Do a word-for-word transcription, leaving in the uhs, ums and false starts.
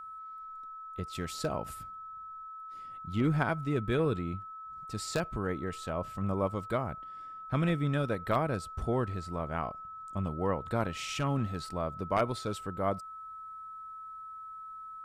It's yourself. You have the ability to separate yourself from the love of God. How many of you know that God has poured his love out on the world? God has shown his love. The Bible says for God